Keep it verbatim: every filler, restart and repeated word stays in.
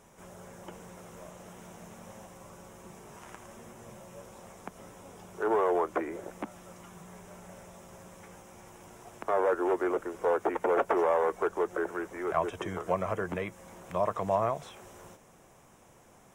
M R L one T. Uh, Roger, we'll be looking for a T plus two hour quick look base review. Altitude one hundred eight nautical miles.